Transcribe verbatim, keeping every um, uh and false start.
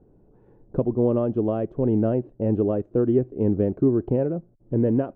A couple going on July twenty-ninth and July thirtieth in Vancouver, Canada. And then not